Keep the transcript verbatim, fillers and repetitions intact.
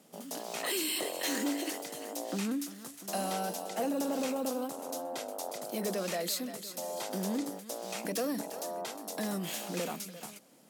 Угу. А, я готова дальше. Угу. Готовы? А, бля.